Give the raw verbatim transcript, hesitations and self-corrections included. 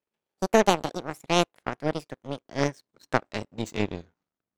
He told them that it was rare for tourists to make a stop at this area.